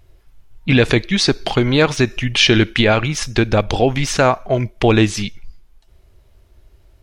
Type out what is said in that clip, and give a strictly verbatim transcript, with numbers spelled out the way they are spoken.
Il effectue ses premières études chez le piariste de Dąbrowica en Polésie.